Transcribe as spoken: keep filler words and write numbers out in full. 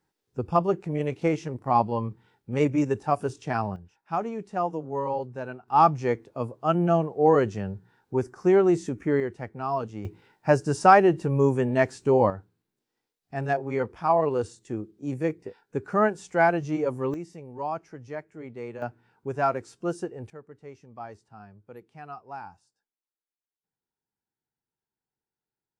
The public communication problem may be the toughest challenge. How do you tell the world that an object of unknown origin with clearly superior technology has decided to move in next door, and that we are powerless to evict it? The current strategy of releasing raw trajectory data without explicit interpretation buys time, but it cannot last.